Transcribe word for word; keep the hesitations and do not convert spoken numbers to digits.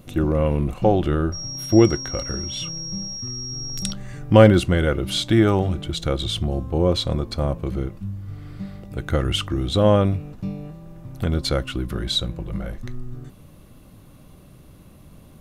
your own holder for the cutters. Mine is made out of steel. It just has a small boss on the top of it. The cutter screws on, and it's actually very simple to make.